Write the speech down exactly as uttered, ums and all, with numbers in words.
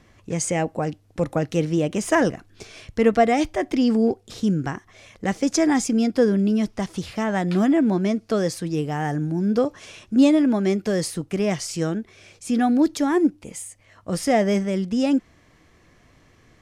ya sea cual, por cualquier vía que salga. Pero para esta tribu Himba, la fecha de nacimiento de un niño está fijada no en el momento de su llegada al mundo, ni en el momento de su creación, sino mucho antes, o sea, desde el día en